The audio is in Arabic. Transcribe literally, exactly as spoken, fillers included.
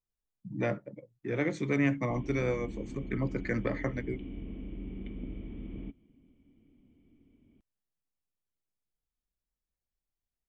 لا لا يا راجل، سوداني احنا عندنا في افريقيا مصر كان بقى حالنا كده.